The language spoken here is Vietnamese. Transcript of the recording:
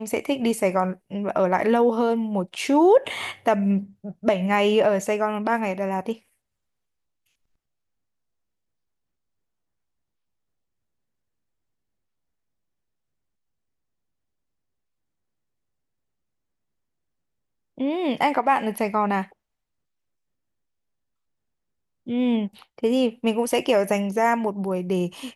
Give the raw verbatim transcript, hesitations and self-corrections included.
Em sẽ thích đi Sài Gòn ở lại lâu hơn một chút, tầm bảy ngày ở Sài Gòn, ba ngày ở Đà Lạt đi. Ừ, anh có bạn ở Sài Gòn à? Ừ, thế thì mình cũng sẽ kiểu dành ra một buổi để